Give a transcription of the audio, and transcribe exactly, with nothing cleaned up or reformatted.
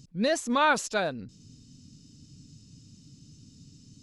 Miss Marston!